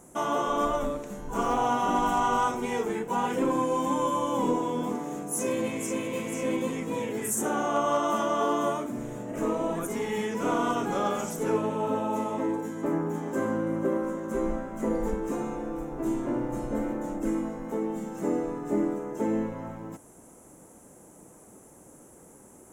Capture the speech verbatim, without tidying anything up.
Ангелы поют, синих небесах, Родина нас ждет.